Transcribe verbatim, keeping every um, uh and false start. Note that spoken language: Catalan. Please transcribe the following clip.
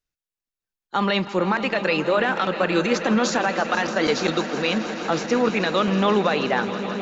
Amb la informàtica traïdora, el periodista no serà capaç de llegir el document, el seu ordinador no l'obeirà.